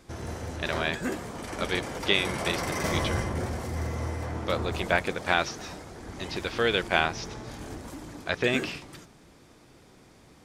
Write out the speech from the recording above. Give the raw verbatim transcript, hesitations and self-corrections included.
in a way, of a game based in the future. But looking back at the past, into the further past, I think